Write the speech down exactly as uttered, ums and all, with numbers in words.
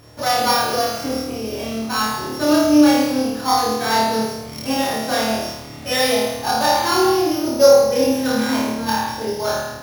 read about electricity in classes. Some of you might even be college graduates in a science area. Uh, but how many of you have built wind turbines that actually work?